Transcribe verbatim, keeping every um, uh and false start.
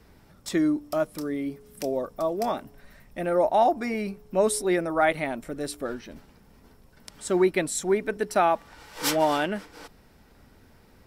two, a three, four, a one. And it'll all be mostly in the right hand for this version. So we can sweep at the top, one,